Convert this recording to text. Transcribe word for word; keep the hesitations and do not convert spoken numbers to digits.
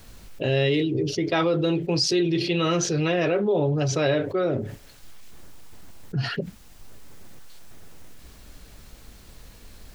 É, ele ficava dando conselho de finanças, né? Era bom nessa época.